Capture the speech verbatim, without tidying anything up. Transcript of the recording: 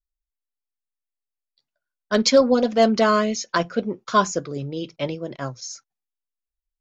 Until one of them dies, I couldn't possibly meet anyone else.